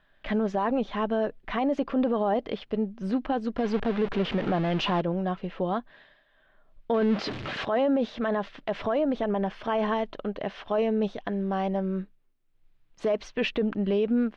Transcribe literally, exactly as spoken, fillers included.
Ich kann nur sagen, ich habe keine Sekunde bereut. Ich bin super, super, super glücklich mit meiner Entscheidung nach wie vor. Und freue mich meiner, erfreue mich an meiner Freiheit und erfreue mich an meinem selbstbestimmten Leben,